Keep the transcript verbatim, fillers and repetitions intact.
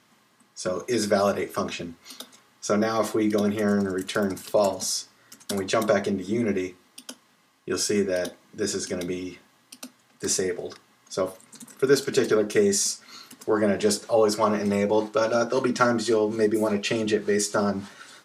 So isValidate function. So now if we go in here and return false, and we jump back into Unity, you'll see that this is going to be disabled. So for this particular case, we're going to just always want it enabled, but uh, there'll be times you'll maybe want to change it based on